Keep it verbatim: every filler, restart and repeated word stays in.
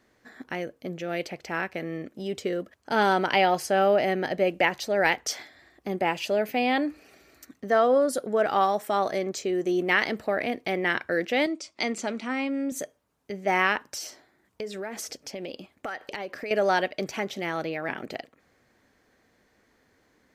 I enjoy TikTok and YouTube. Um, I also am a big Bachelorette and Bachelor fan. Those would all fall into the not important and not urgent. And sometimes that is rest to me, but I create a lot of intentionality around it.